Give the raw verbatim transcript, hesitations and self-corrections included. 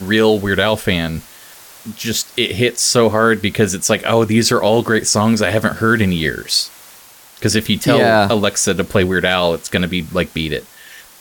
real Weird Al fan, just it hits so hard because it's like, oh, these are all great songs I haven't heard in years. Because if you tell yeah. Alexa to play Weird Al, it's going to be like Beat It.